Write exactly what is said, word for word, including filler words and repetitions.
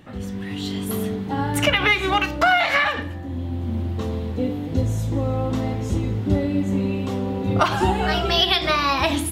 It's precious. It's gonna make me want to play again! If this world makes you crazy, I made a mess.